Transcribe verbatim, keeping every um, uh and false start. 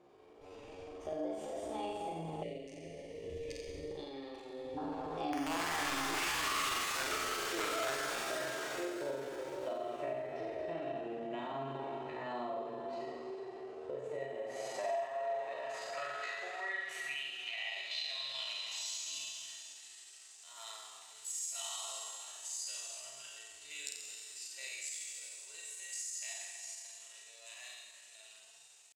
So this is nice and big. Um, and